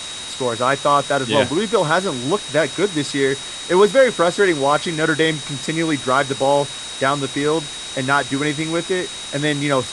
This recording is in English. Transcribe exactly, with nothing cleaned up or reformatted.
scores. I thought that as yeah. well. Louisville hasn't looked that good this year. It was very frustrating watching Notre Dame continually drive the ball down the field and not do anything with it. And then, you know,